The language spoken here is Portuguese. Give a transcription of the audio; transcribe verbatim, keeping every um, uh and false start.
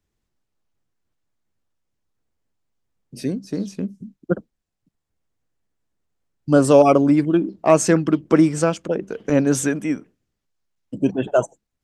Sim, sim, sim. Mas ao ar livre há sempre perigos à espreita. É nesse sentido. E tu tens de estar